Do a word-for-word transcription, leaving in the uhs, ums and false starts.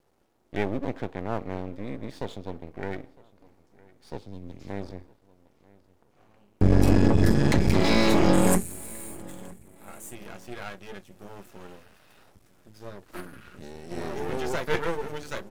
Yeah, we've been cooking up, man. These, these sessions have been great. These sessions have been amazing. I see. I see the idea that you're going for, though. Exactly. Yeah, yeah. It was just like it was just like